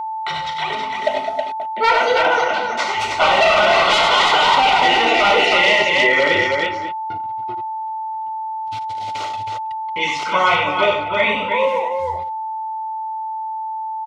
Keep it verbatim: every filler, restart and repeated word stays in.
He's crying whipped cream.